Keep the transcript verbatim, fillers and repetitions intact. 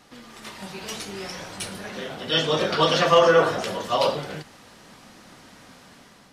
Entonces, votos a favor del objeto, por favor.